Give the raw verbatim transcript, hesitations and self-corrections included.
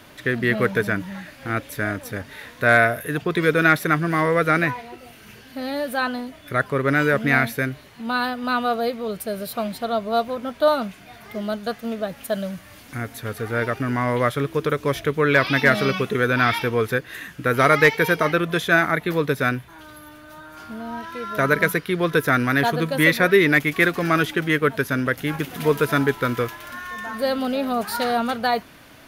বিয়ে করতে চান? আচ্ছা আচ্ছা, তা এই যে প্রতিবেদনে আসছেন আপনার মা বাবা জানে? হ্যাঁ জানে। রাগ করবে না যে আপনি আসছেন? মা মা বাবাই বলছে যে সংসার অভাব অনটন, তোমারটা তুমি বাচ্চা নেও। আচ্ছা আচ্ছা, যাই হোক, আপনার মা বাবা আসলে কতটা কষ্ট পড়লে আপনাকে আসলে প্রতিবেদনে আসতে বলছে। তা যারা দেখতেছে তাদের উদ্দেশ্যে আর কি বলতে চান? তাদের কাছে কি বলতে চান, মানে শুধু বিয়ে শাদী নাকি কিরকম মানুষকে বিয়ে করতে চান বা কি বলতে চান বৃত্তান্ত? যেমনই হোক সে আমার দায়িত্ব